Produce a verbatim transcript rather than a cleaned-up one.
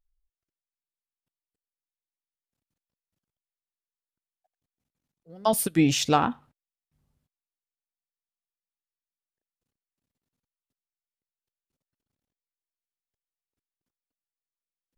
O nasıl bir iş la?